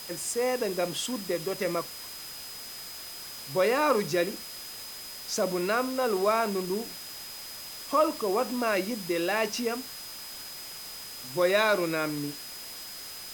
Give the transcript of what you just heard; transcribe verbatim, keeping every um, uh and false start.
seeɗa ngam sudde dote makko boyaaru jali sabu namnal waandu ndu holko watma yidde laaciyam boyaaru namni